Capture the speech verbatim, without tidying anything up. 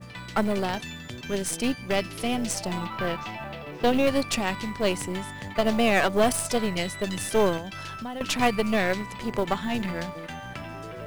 On the left was a steep red sandstone cliff, so near the track in places that a mare of less steadiness than the sorrel might have tried the nerve of the people behind her.